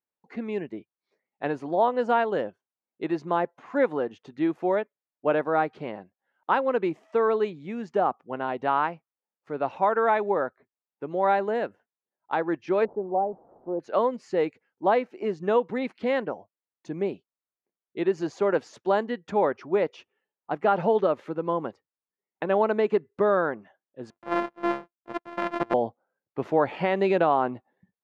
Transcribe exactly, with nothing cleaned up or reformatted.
community. And as long as I live, it is my privilege to do for it whatever I can. I want to be thoroughly used up when I die, for the harder I work, the more I live. I rejoice in life for its own sake. Life is no brief candle to me. It is a sort of splendid torch which I've got hold of for the moment, and I want to make it burn as possible before handing it on